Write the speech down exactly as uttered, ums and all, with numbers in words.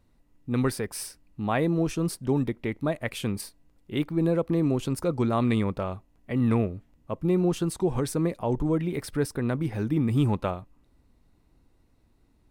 Number six, my emotions don't dictate my actions. एक winner अपने emotions का गुलाम नहीं होता। एंड नो, अपने इमोशंस को हर समय आउटवर्डली एक्सप्रेस करना भी हेल्दी नहीं होता।